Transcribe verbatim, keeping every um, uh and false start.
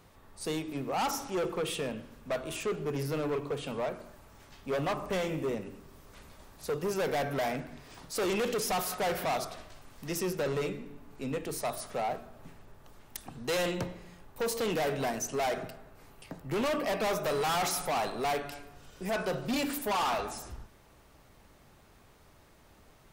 So if you ask your question, but it should be reasonable question, right? You are not paying then. So this is the guideline. So you need to subscribe first. This is the link. You need to subscribe. Then posting guidelines, like do not attach the large file. Like we have the big files.